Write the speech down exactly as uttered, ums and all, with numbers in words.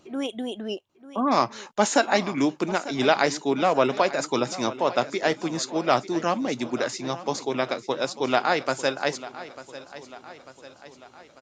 Duit, duit, duit. Ah, pasal I dulu pernah, yelah I sekolah, walaupun I tak sekolah Singapura, tapi I punya sekolah tu ramai je budak Singapura sekolah kat sekolah I, pasal I